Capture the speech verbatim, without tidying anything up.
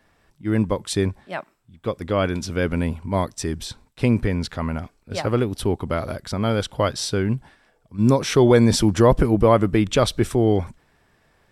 You're in boxing. Yep. You've got the guidance of Ebony, Mark Tibbs. Kingpin's coming up. Let's yep. have a little talk about that because I know that's quite soon. I'm not sure when this will drop. It will either be just before